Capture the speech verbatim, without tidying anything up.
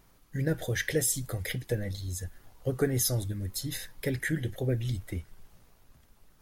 Une approche classique en cryptanalyse: reconnaissance de motifs, calcul de probabilité.